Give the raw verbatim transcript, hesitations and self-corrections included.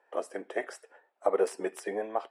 aus dem Text, aber das Mitsingen macht